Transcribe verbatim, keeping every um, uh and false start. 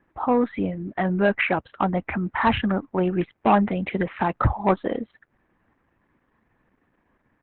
symposium and workshops on the compassionately responding to the psychosis.